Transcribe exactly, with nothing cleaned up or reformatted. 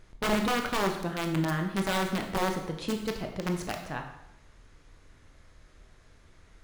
When the door closed behind the man, his eyes met those of the Chief Detective Inspector.